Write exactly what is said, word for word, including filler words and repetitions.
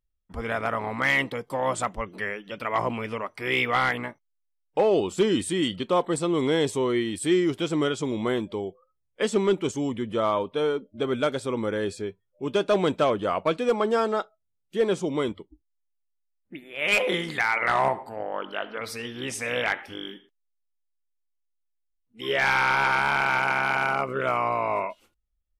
podría dar un aumento y cosas porque yo trabajo muy duro aquí y vaina. Oh, sí, sí, yo estaba pensando en eso y sí, usted se merece un aumento. Ese aumento es suyo ya, usted de verdad que se lo merece. Usted está aumentado ya, a partir de mañana tiene su aumento. ¡Mierda, loco! Ya yo sí hice aquí. ¡Diablo!